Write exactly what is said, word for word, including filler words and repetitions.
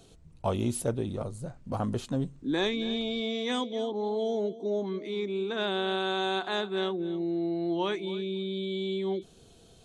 آیه صد و یازده با هم بشنویم. لن یضروکم الا اذى و این